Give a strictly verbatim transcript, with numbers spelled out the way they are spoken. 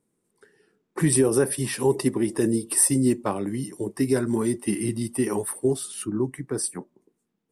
Plusieurs affiches anti-britanniques signées par lui ont également été éditées en France sous l'Occupation.